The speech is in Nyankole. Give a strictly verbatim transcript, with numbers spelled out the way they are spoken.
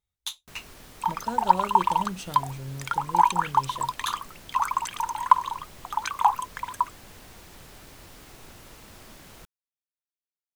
mukaaga wagwihaho mushanju notunga ikumi n'ishatu.